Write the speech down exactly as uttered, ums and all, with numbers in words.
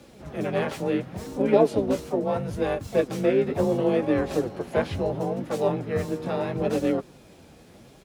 internationally. We also looked for ones that, that made Illinois their sort of professional home for long periods of time, whether they were